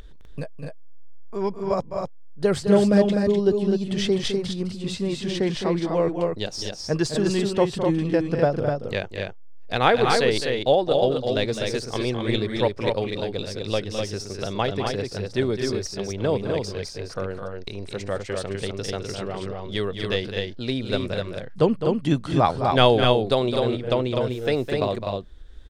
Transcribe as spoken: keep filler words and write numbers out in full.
But, but there's, there's no magic no bullet. You need to change teams. You need to change how you work. Yes, yes. And the sooner you start doing that, the better. Yeah, yeah. And I would, and I would say, say all the old, old legacy systems, I mean really, really properly old legacy, legacy systems that might exist and do exist, and we know they exist in current infrastructures and data centers around Europe today, leave them there. Don't don't do cloud. No, no, don't even don't even think about